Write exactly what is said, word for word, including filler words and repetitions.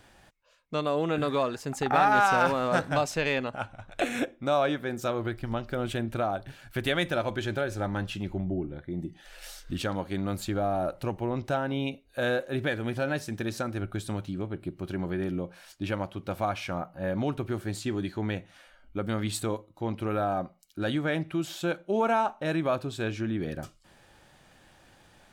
No, no, uno e no gol, senza i Bagnets, ah! va serena. No, io pensavo perché mancano centrali. Effettivamente la coppia centrale sarà Mancini con Bull, quindi diciamo che non si va troppo lontani. Eh, ripeto, Maitland Niles è interessante per questo motivo, perché potremo vederlo, diciamo, a tutta fascia, eh, molto più offensivo di come l'abbiamo visto contro la, la Juventus. Ora è arrivato Sergio Oliveira.